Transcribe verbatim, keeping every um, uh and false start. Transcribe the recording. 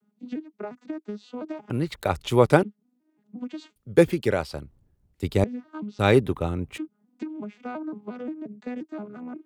اننٕچ کتھ چھِ وۄتھان بے فِکر آسان تِکیازِ ہمسایہ دُکان چھُ